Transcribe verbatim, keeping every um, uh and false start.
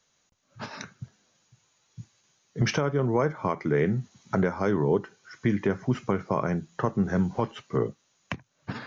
Im Stadion White Hart Lane an der High Road spielt der Fußballverein Tottenham Hotspur.